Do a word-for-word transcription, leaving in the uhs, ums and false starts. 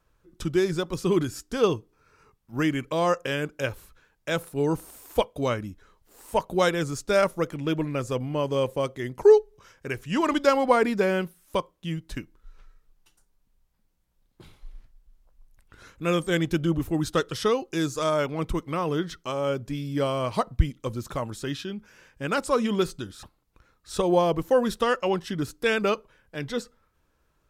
Today's episode is still rated R and F. F for Fuck Whitey. Fuck Whitey as a staff, record labeling as a motherfucking crew. And if you want to be down with Whitey, then fuck you too. Another thing I need to do before we start the show is I want to acknowledge uh, the uh, heartbeat of this conversation, and that's all you listeners. So uh, before we start, I want you to stand up and just